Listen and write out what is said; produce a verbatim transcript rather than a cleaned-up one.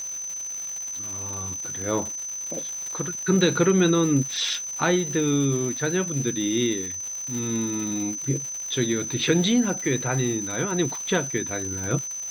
아, 그래요? 네. 그, 근데 그러면은 아이들, 자녀분들이, 음, 그, 저기, 어떻게 현지인 학교에 다니나요? 아니면 국제학교에 다니나요?